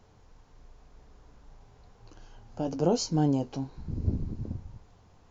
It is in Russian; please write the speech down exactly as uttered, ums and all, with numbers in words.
подбрось монету